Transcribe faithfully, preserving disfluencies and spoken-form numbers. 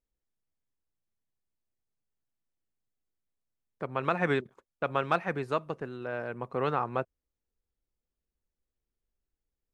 طب ما الملح بي... طب ما الملح بيظبط ال- المكرونه عامه.